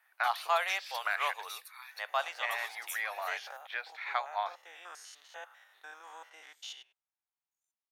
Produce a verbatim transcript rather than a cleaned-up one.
আষাঢ়ে পন্দ্ৰ হল নেপালী জনগোষ্ঠী